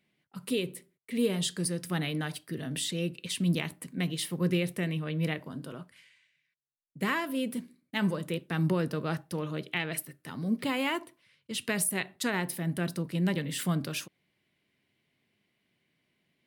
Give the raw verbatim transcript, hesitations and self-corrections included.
A két kliens között van egy nagy különbség, és mindjárt meg is fogod érteni, hogy mire gondolok. Dávid nem volt éppen boldog attól, hogy elvesztette a munkáját, és persze családfenntartóként nagyon is fontos,